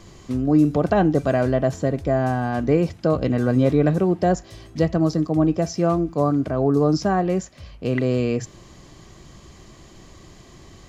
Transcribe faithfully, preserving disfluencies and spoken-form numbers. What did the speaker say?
muy importante para hablar acerca de esto en el Balneario Las Grutas. Ya estamos en comunicación con Raúl González, él es